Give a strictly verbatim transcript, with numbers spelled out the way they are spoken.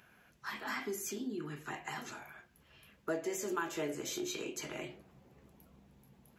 Like, I haven't seen you in forever. But this is my transition shade today.